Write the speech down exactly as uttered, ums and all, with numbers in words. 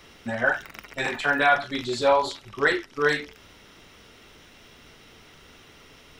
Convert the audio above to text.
there, and it turned out to be Giselle's great, great